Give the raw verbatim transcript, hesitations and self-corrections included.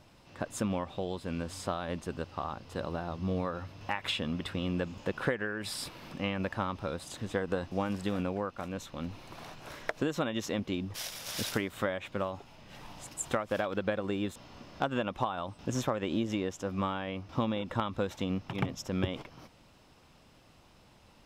cut some more holes in the sides of the pot to allow more action between the, the critters and the compost, because they're the ones doing the work on this one. So this one I just emptied. It's pretty fresh, but I'll start that out with a bed of leaves. Other than a pile, this is probably the easiest of my homemade composting units to make.